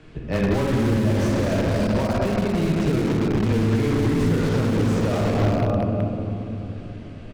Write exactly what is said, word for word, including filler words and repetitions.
And what is the next step? Well, I think you need to, you know, do research on this stuff.